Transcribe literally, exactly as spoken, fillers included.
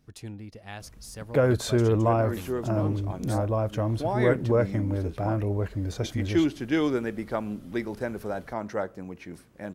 Opportunity to ask several go to live, um, you know, live drums, work, working with a band or working with a session musician. If you choose to do, then they become legal tender for that contract in which you've entered.